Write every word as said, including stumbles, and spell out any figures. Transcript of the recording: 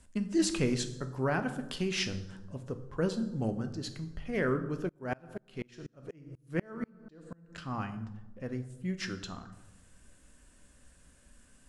In this case, a gratification of the present moment is compared with a gratification of a very different kind at a future time.